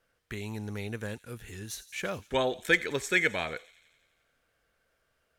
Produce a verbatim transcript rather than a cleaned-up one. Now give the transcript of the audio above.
being in the main event of his show. Well, think. Let's think about it.